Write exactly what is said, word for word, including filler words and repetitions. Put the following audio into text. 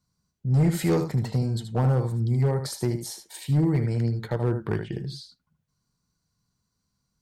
Newfield contains one of New York State's few remaining covered bridges.